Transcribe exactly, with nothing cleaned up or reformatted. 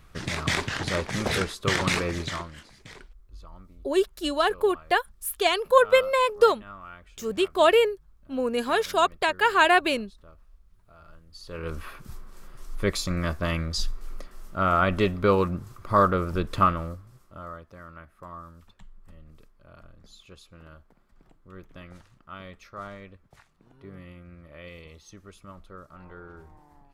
right now because I think there's still one baby zombie. Zombie. ওই QR কোডটা scan করবেন না একদম। যদি করেন মনে হয় সব টাকা হারাবেন। Instead of fixing the things, uh, I did build part of the tunnel uh, right there, and I farmed, and uh, it's just been a weird thing. I tried doing a super smelter under